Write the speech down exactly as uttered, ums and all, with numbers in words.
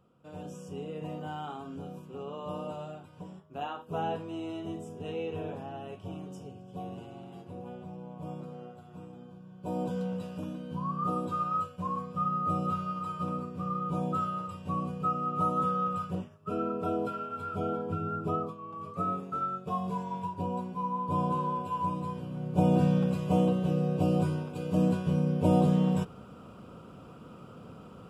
Sitting on the floor, about five minutes later, I can't take it anymore.